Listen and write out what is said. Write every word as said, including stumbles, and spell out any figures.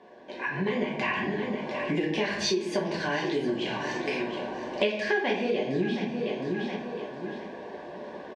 à Manhattan, le quartier central de New York. Elle travaillait la nuit.